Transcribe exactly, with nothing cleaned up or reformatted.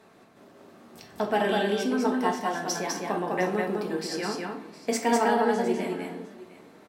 El paral·lelisme amb el cas valencià, com veurem a continuació, és cada vegada més evident.